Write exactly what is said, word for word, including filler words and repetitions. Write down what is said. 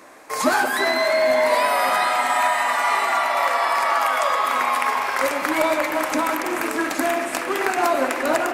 Jesse! And if you want a good time, this is your chance. Bring it out. Let